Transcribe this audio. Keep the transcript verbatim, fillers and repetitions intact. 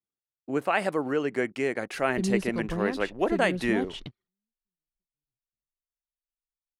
if I have a really good gig, I try and The take musical inventories. Like, branch what did I figures do? much